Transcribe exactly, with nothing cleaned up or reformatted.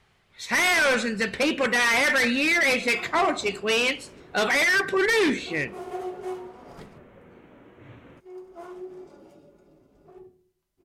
Thousands of people die every year as a consequence of air pollution.